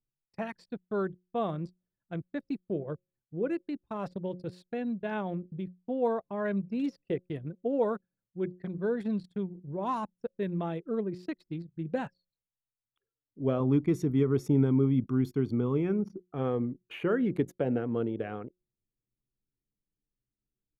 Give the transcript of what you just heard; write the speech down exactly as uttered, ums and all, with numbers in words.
tax-deferred funds. I'm fifty-four. Would it be possible to spend down before R M Ds kick in, or would conversions to Roth in my early sixties be best? Well, Lucas, have you ever seen that movie Brewster's Millions? Um, sure, you could spend that money down.